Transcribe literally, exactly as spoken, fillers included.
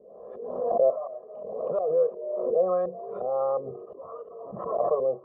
So, it's all good. Anyway, um, I'll put a link